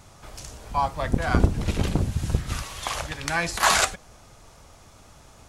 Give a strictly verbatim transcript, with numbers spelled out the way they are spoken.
hawk like that. Get a nice